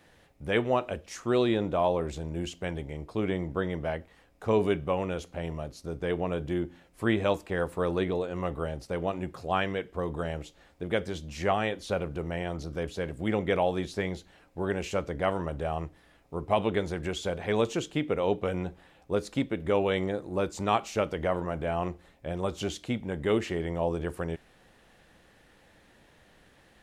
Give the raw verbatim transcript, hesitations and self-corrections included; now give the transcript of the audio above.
They want a trillion dollars in new spending, including bringing back COVID bonus payments, that they want to do free health care for illegal immigrants. They want new climate programs. They've got this giant set of demands that they've said, if we don't get all these things, we're going to shut the government down. Republicans have just said, hey, let's just keep it open. Let's keep it going. Let's not shut the government down. And let's just keep negotiating all the different issues.